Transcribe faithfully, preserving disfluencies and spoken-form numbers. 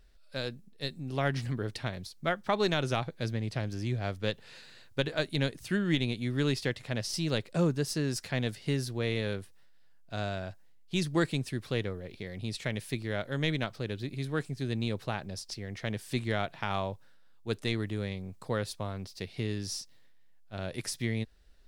a, a large number of times, probably not as as many times as you have, but but uh, you know, through reading it, you really start to kind of see like, oh, this is kind of his way of uh, he's working through Plato right here, and he's trying to figure out, or maybe not Plato, he's working through the Neoplatonists here and trying to figure out how what they were doing corresponds to his uh, experience.